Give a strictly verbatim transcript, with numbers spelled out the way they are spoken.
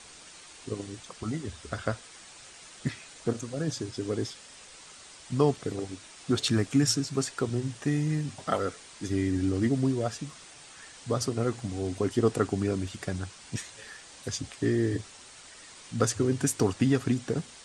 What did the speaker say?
Los chapulines, ajá. Pero se parece, se parece. No, pero los chilaquiles es básicamente, a ver, si lo digo muy básico, va a sonar como cualquier otra comida mexicana. Así que básicamente es tortilla frita